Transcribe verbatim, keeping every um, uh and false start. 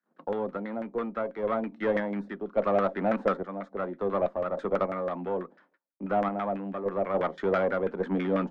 o tenint en compte que Bankia i l'Institut Català de Finances, que són els creditors de la Federació Catalana d'Handbol, demanaven un valor de reversió de gairebé tres milions